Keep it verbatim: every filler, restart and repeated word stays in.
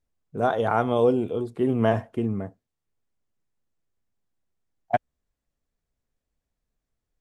لا يا عم، قول قول كلمة كلمة.